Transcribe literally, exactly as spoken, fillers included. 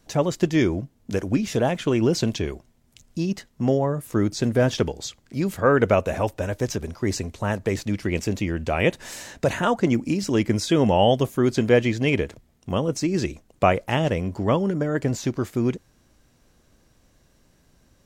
tell us to do that we should actually listen to. Eat more fruits and vegetables. You've heard about the health benefits of increasing plant-based nutrients into your diet, but how can you easily consume all the fruits and veggies needed? Well, it's easy, by adding Grown American Superfood